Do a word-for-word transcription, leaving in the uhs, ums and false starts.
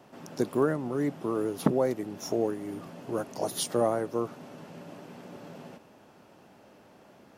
The Grim Reaper is waiting for you, reckless driver.